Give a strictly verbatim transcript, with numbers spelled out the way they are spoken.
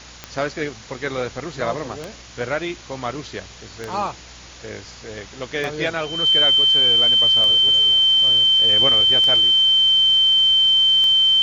¿Sabes qué, por qué es lo de Ferrusia, no, la broma? Ferrari con Marussia. Es, el, ah. es eh, lo que decían bien. algunos que era el coche del año pasado. Eh, bueno, decía Charlie.